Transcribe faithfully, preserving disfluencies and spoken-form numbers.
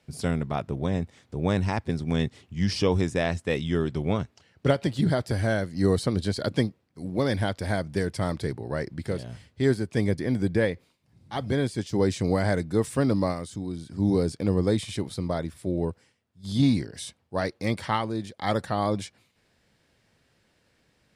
concerned about the when. The when happens when you show his ass that you're the one. But I think you have to have your something. Just I think women have to have their timetable, right? Because yeah. here's the thing: at the end of the day, I've been in a situation where I had a good friend of mine who was who was in a relationship with somebody for years, right? In college, out of college.